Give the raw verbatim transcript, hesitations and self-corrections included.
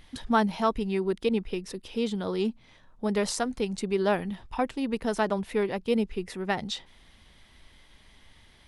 don't mind helping you with guinea pigs occasionally when there's something to be learned, partly because I don't fear a guinea pig's revenge.